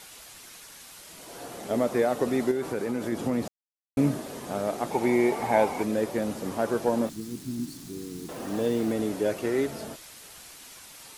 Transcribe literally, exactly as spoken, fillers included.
I'm at the Aquabee booth at Energy twenty seventeen. Uh, Aquabee has been making some high-performance for many, many decades.